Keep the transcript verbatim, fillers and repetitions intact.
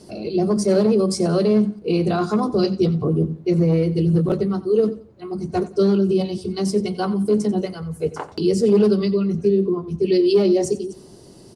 Eh, las boxeadoras y boxeadores eh, trabajamos todo el tiempo. Yo, desde de los deportes más duros, tenemos que estar todos los días en el gimnasio, tengamos fecha o no tengamos fecha. Y eso yo lo tomé como un estilo, como mi estilo de vida y hace quince